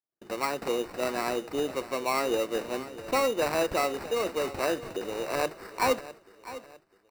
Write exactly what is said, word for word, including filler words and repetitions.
Providers then I do the Famari over him, telling the head I was still a great friend to me, and I